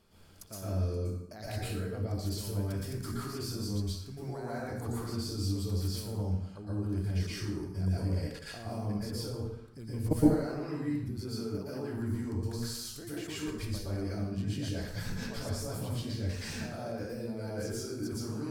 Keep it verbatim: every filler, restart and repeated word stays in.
uh, accurate about this film. I think the criticisms, the more radical criticisms of this film are really kind of true in that way. Um, and so, and before I want to read, there's an L A Review of Books, very short piece by um, Zizek, by Slavoj Zizek, uh, and uh, it's, it's a really